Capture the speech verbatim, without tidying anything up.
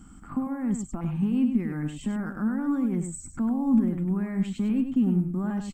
Chorus behavior, sure early is scolded, where shaking blush.